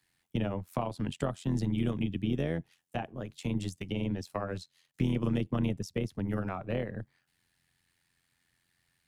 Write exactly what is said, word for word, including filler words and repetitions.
you know, follow some instructions and you don't need to be there, that like changes the game as far as being able to make money at the space when you're not there.